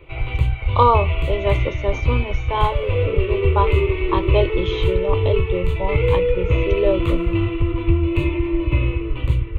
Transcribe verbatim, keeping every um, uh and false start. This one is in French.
Or, les associations ne savent toujours pas à quel échelon elles devront adresser leurs demandes.